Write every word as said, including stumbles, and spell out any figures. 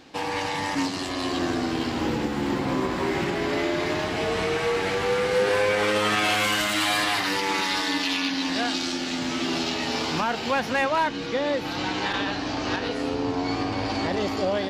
Marquez lewat guys. Garis. Garis, oh ya.